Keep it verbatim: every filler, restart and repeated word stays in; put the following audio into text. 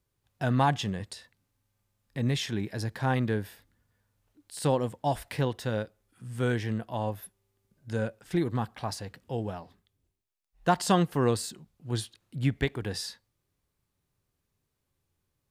imagine it initially as a kind of sort of off-kilter version of the Fleetwood Mac classic, Oh Well. That song for us was ubiquitous.